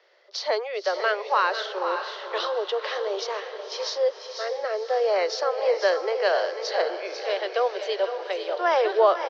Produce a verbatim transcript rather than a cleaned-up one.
成语的漫画书，然后我就看了一下，其实蛮难的耶，上面的那个成语，对，很多我们自己都不会用。对，我